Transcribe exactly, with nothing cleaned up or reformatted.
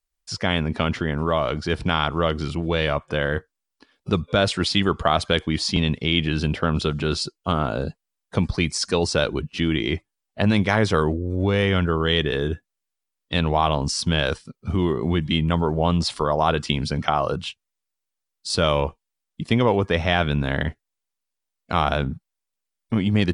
guy in the country in Ruggs. If not, Ruggs is way up there. The best receiver prospect we've seen in ages in terms of just uh, complete skill set with Judy. And then guys are way underrated in Waddle and Smith, who would be number ones for a lot of teams in college. So you think about what they have in there. Uh, you made the